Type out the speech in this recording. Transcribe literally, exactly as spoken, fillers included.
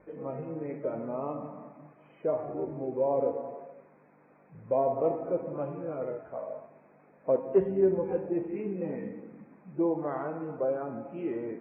महीने का नाम शहर मुबारक बाबरकत महीना रखा और इसलिए मुहद्दिसीन ने दो मानी बयान किए।